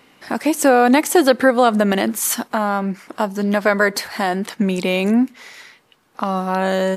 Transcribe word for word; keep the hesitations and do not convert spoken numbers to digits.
Okay, so next is approval of the minutes um, of the November tenth meeting. Uh,